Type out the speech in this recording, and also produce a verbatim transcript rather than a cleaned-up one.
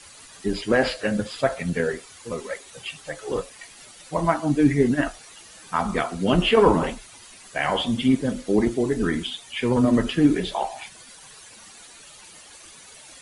is less than the secondary flow rate. Let's just take a look. What am I going to do here now? I've got one chiller ring, one thousand G F M, forty-four degrees. Chiller number two is off.